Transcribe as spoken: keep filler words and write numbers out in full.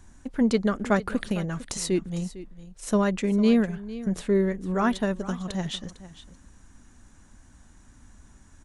The apron did not dry quickly enough to suit me, so I drew nearer and threw it right over the hot ashes.